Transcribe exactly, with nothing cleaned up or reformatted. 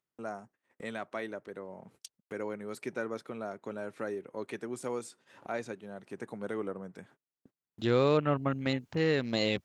la, en la paila, pero, pero bueno, ¿y vos qué tal vas con la, con la air fryer? ¿O qué te gusta a vos a desayunar? ¿Qué te comes regularmente? Yo normalmente me